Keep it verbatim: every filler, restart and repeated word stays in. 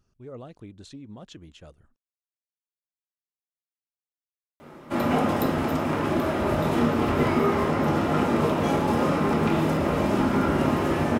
we are likely to see much of each other.